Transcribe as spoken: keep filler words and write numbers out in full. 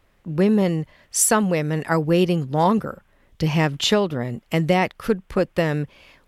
women, some women are waiting longer to have children, and that could put them